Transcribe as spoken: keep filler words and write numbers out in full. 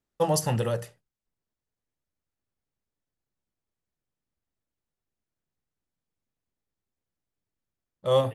كم اصلا دلوقتي؟ اه.